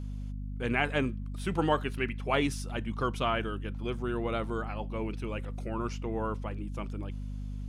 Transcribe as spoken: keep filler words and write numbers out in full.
And that and supermarkets maybe twice. I do curbside or get delivery or whatever. I'll go into like a corner store if I need something like